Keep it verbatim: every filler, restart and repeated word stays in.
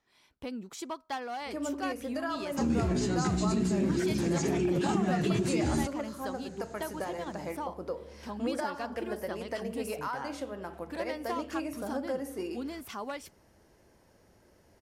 백육십억 달러의 추가 비용이 예상됩니다. 러시아 시장 상태는 진행할 가능성이 높다고 설명하면서 경비 절감 필요성을 강조했습니다. 그러면서 각 부서는 오는 사월 십